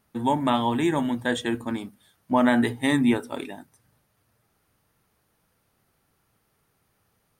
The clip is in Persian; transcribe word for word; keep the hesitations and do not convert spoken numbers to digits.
سوم مقاله‌ای را منتشر کنیم مانند هند یا تایلند.